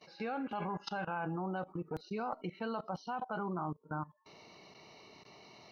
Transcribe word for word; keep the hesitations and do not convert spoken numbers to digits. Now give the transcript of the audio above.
Sessions arrossegant una aplicació i fent-la passar per una altra.